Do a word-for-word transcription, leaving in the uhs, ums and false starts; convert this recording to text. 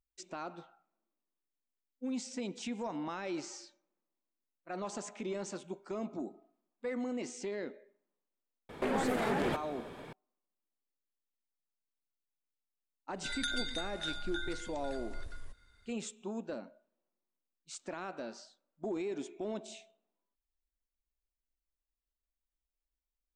Estado, um incentivo a mais para nossas crianças do campo permanecer no setor rural. A dificuldade que o pessoal, quem estuda estradas, bueiros, ponte,